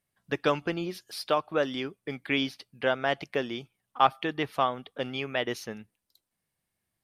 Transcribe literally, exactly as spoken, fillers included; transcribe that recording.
The company's stock value increased dramatically after they found a new medicine.